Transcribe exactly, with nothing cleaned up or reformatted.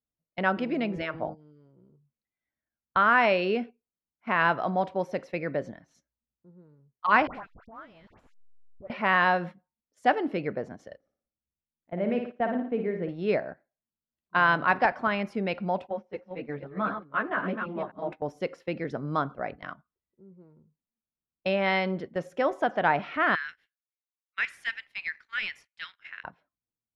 And I'll give you an example. Mm. I have a multiple six-figure business. Mm-hmm. I have clients that have seven-figure businesses, and they make seven figures a year. Um, I've got clients who make multiple six figures a month. I'm not making multiple six figures a month right now. Mm-hmm. And the skill set that I have, my seven-figure clients don't have.